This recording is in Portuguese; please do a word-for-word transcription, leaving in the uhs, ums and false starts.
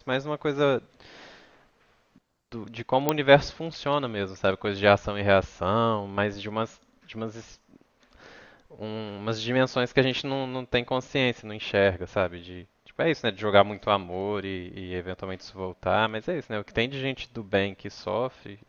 mais uma coisa do- de como o universo funciona mesmo, sabe? Coisa de ação e reação, mas de umas, de umas, es- um- umas dimensões que a gente não, não tem consciência, não enxerga, sabe? De, tipo, é isso, né? De jogar muito amor e, e eventualmente isso voltar, mas é isso, né? O que tem de gente do bem que sofre